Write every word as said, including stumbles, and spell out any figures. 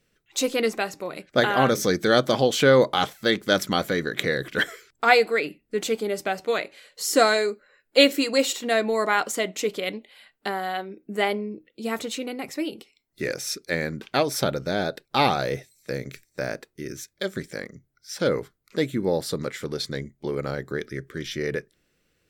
Chicken is best boy. Like, um, honestly, throughout the whole show, I think that's my favorite character. I agree. The chicken is best boy. So, if you wish to know more about said chicken, um, then you have to tune in next week. Yes, and outside of that, I think that is everything. So, thank you all so much for listening. Blue and I greatly appreciate it.